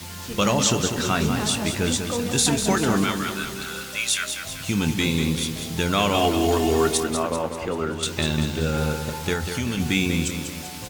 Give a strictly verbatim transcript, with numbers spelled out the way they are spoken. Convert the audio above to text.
but also the kindness, because it's important to remember that these are human beings. They're not all warlords, they're not all killers, and uh, they're human beings